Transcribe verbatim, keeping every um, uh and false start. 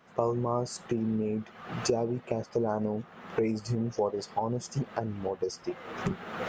Palma's teammate Javi Castellano praised him for his honesty and modesty.